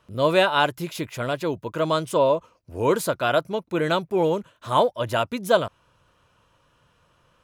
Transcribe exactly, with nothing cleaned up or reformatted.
नव्या अर्थीक शिक्षणाच्या उपक्रमांचो व्हड सकारात्मक परिणाम पळोवन हांव अजापीत जालां.